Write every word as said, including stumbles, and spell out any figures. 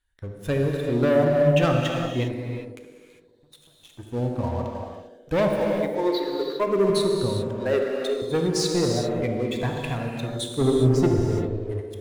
failed to learn and judge in before God. Therefore, it was in the providence of God led to the very sphere in which that character was fully exhibited.